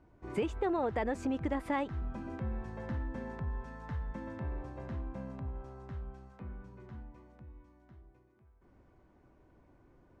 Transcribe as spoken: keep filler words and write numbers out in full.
ぜひともお楽しみください。